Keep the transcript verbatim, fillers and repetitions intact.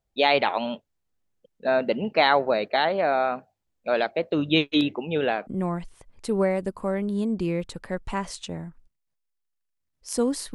giai đoạn uh, đỉnh cao về cái uh, gọi là cái tư duy cũng như là north to where the Coronian deer took her pasture. So sweet.